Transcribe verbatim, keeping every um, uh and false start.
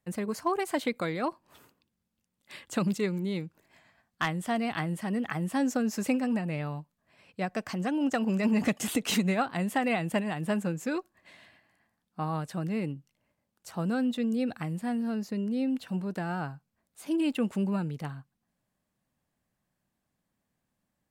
안 살고 서울에 사실걸요? 정재웅님, 안산의 안산은 안산선수 생각나네요. 약간 간장공장 공장장 같은 느낌이네요. 안산의 안산은 안산선수? 어, 저는 전원주님, 안산선수님 전부 다 생일이 좀 궁금합니다.